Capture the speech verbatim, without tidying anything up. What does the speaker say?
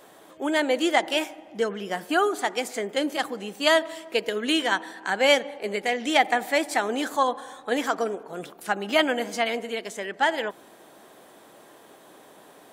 Una medida que es de obligación, o sea, que es sentencia judicial que te obliga a ver en de tal día, tal fecha, un hijo o una hija con, con familiar, no necesariamente tiene que ser el padre.